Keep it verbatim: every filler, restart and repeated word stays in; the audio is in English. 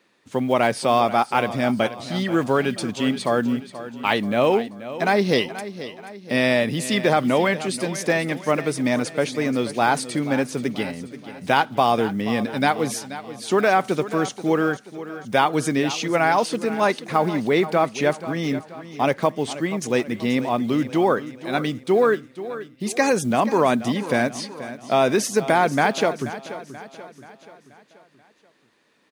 from what I saw about, out of him, but he reverted to the James Harden I know and I hate. And he seemed to have no interest in staying in front of his man, especially in those last two minutes of the game. That bothered me, and, and that was sort of after the first quarter, that was an issue. And I also didn't like how he waved off Jeff Green on a couple screens late in the game on Lou Dort. And I mean, Dort, he's got his number on defense. Uh, this is a bad matchup for